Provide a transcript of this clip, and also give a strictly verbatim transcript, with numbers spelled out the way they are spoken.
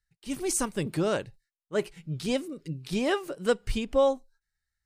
give me something good. Like, give give the people